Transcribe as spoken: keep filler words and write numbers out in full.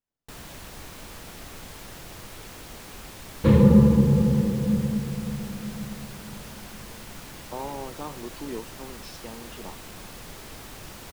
哦，刚刚很多猪油是都很香是吧？